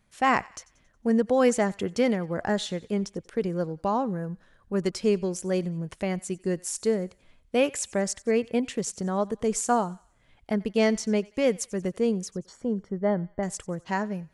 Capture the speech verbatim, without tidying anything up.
Fact, when the boys after dinner were ushered into the pretty little ballroom where the tables laden with fancy goods stood, they expressed great interest in all that they saw, and began to make bids for the things which seemed to them best worth having.